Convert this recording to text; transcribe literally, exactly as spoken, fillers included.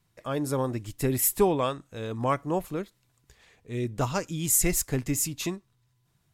aynı zamanda gitaristi olan Mark Knopfler daha iyi ses kalitesi için